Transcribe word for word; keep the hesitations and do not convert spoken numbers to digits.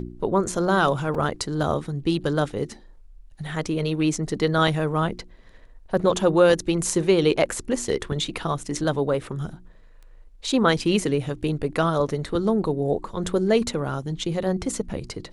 but once allow her right to love and be beloved, and had he any reason to deny her right? Had not her words been severely explicit when she cast his love away from her? She might easily have been beguiled into a longer walk, onto a later hour than she had anticipated.